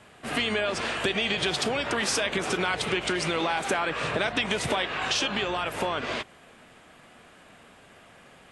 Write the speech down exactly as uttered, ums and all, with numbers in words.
Females, they needed just twenty-three seconds to notch victories in their last outing, and I think this fight should be a lot of fun.